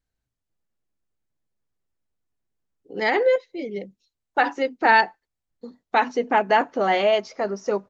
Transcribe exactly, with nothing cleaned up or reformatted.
Né, minha filha? Participar, participar da atlética do seu